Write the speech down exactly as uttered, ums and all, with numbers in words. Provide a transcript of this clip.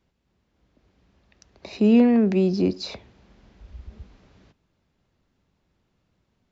фильм видеть